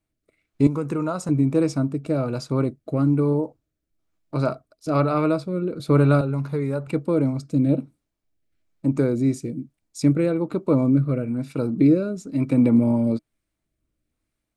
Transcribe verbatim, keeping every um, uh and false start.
Y encontré una bastante interesante que habla sobre cuándo, o sea, ahora habla sobre, sobre la longevidad que podremos tener. Entonces dice, siempre hay algo que podemos mejorar en nuestras vidas, entendemos